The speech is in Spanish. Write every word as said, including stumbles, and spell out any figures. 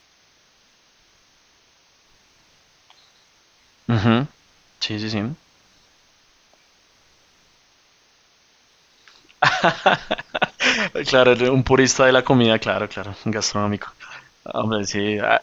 Ujú. Sí, sí, sí. Claro, eres un purista de la comida, claro, claro, gastronómico. Hombre, sí, a-